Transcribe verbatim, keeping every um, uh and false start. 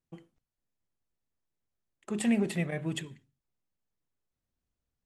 कुछ नहीं कुछ नहीं भाई, पूछो।